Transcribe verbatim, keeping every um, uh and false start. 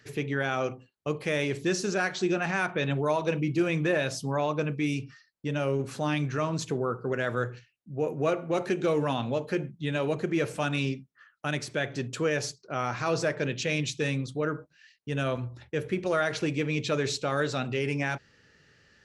figure out, okay, if this is actually going to happen and we're all going to be doing this, and we're all going to be, you know, flying drones to work or whatever, what what what could go wrong? What could, you know, what could be a funny, unexpected twist? Uh, how is that going to change things? What are, you know, if people are actually giving each other stars on dating apps,